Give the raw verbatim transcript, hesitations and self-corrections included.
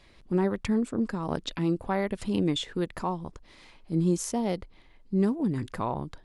When I returned from college, I inquired of Hamish who had called, and he said no one had called.